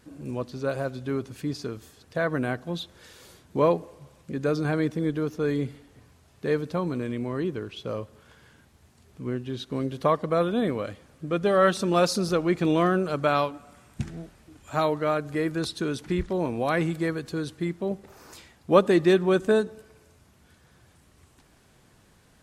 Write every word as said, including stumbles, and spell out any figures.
And what does that have to do with the Feast of Tabernacles? Well, it doesn't have anything to do with the Day of Atonement anymore either, so we're just going to talk about it anyway. But there are some lessons that we can learn about how God gave this to His people and why He gave it to His people, what they did with it.